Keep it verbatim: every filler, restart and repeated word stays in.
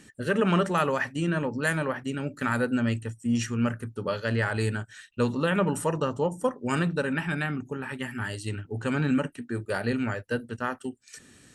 غير لما نطلع لوحدينا. لو طلعنا لوحدينا ممكن عددنا ما يكفيش والمركب تبقى غالية علينا. لو طلعنا بالفرد هتوفر، وهنقدر ان احنا نعمل كل حاجة احنا عايزينها، وكمان المركب بيبقى عليه المعدات بتاعته